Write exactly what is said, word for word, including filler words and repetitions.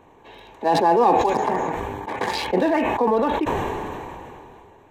trasladó a puertas. Entonces hay como dos tipos